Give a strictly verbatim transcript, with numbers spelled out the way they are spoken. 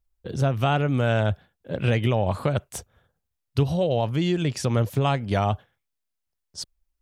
så här värmereglaget, då har vi ju liksom en flagga